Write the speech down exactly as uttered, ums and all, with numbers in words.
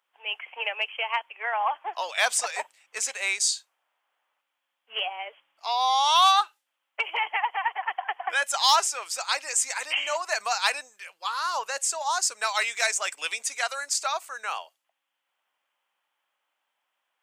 makes, you know, makes you a happy girl. Oh, absolutely. Is it Ace? Yes. Aww! That's awesome. So I didn't see. I didn't know that. I didn't. Wow, that's so awesome. Now, are you guys like living together and stuff, or no?